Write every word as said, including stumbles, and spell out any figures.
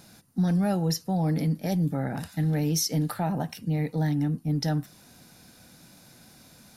Munro was born in Edinburgh and raised in Cralloch near Langholm in Dumfries.